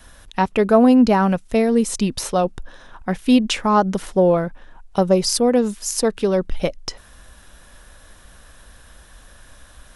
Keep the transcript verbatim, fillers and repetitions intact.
After going down a fairly steep slope, our feet trod the floor of a sort of circular pit.